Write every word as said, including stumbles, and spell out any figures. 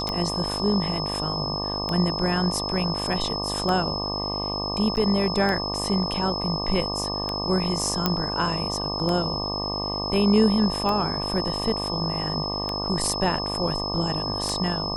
as the flume-head foam, when the brown spring freshets flow. Deep in their dark, sincalcon pits were his somber eyes aglow. They knew him far for the fitful man who spat forth blood on the snow.